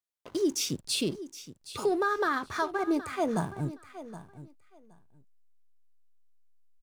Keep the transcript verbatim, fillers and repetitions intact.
一起去。兔妈妈怕外面太冷，